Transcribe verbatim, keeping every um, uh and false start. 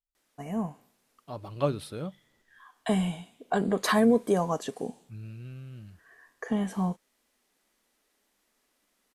거예요. 아, 망가졌어요? 예. 아, 뭐 잘못 띄어가지고. 음, 그래서